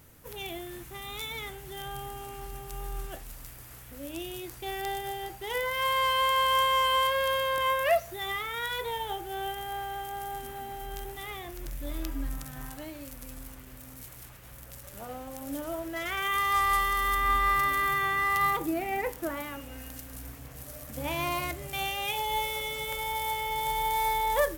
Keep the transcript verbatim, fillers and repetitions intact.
His hands are please get their side open and save my baby. Oh, no, my dear flower, that